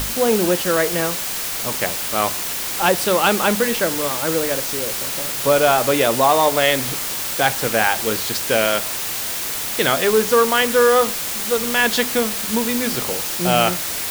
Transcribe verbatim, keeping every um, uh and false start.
playing The Witcher right now. Okay, well. I so I'm I'm pretty sure I'm wrong. I really got to see it at some point. But uh, but yeah, La La Land. Back to that was just uh, you know, it was a reminder of the magic of movie musicals. Mm-hmm. Uh,